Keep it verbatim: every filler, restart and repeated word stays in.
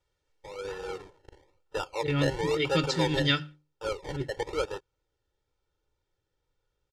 Et, on, et Quantumania. Oui.